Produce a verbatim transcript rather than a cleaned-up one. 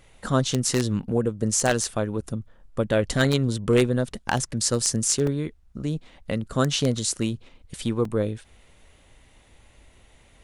consciences would have been satisfied with them, but D'Artagnan was brave enough to ask himself sincerely and conscientiously if he were brave.